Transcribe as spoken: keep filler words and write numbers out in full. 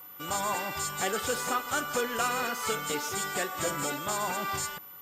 Elle se sent un peu lasse et si quelques moments